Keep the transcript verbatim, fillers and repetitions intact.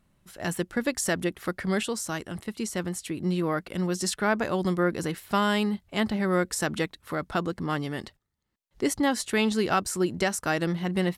as the perfect subject for a commercial site on fifty-seventh Street in New York and was described by Oldenburg as a fine, anti-heroic subject for a public monument. This now strangely obsolete desk item had been a